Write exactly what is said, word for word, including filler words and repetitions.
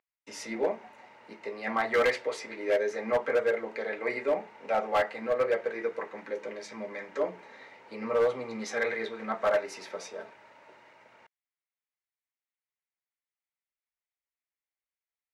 decisivo y tenía mayores posibilidades de no perder lo que era el oído, dado a que no lo había perdido por completo en ese momento, y número dos, minimizar el riesgo de una parálisis facial.